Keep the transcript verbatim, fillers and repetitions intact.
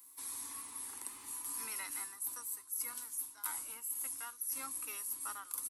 Miren, en esta sección está este calcio que es para los